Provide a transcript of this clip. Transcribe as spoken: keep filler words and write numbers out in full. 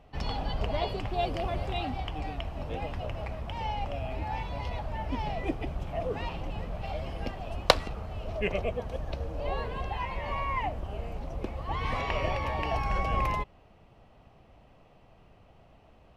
Aggressive kids, they hurt swing.